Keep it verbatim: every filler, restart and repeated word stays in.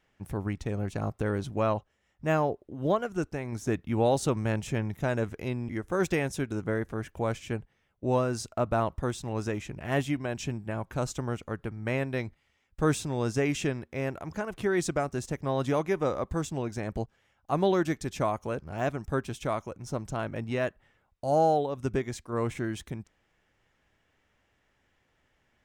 for retailers out there as well. Now, one of the things that you also mentioned kind of in your first answer to the very first question was about personalization. As you mentioned, now customers are demanding personalization, and I'm kind of curious about this technology. I'll give a, a personal example. I'm allergic to chocolate. I haven't purchased chocolate in some time, and yet all of the biggest grocers can